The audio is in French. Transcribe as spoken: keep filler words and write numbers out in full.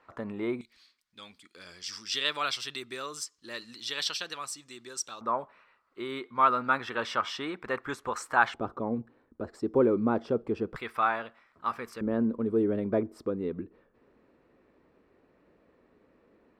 certaines ligues. Donc, euh, j'irai voir la chercher des Bills. La, j'irai chercher la défensive des Bills, pardon. Et Marlon Mack, j'irai chercher. Peut-être plus pour stash, par contre. Parce que c'est pas le match-up que je préfère en fin de semaine au niveau des running backs disponibles.